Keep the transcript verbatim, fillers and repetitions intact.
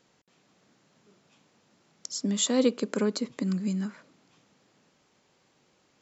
смешарики против пингвинов